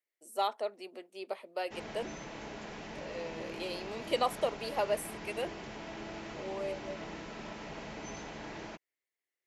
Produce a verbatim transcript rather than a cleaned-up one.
الزعتر دي ب دي باحبها جدًا، آآ يعني ممكن أفطر بيها بس كده، و